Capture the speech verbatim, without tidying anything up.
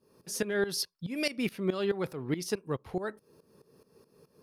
Listeners, you may be familiar with a recent report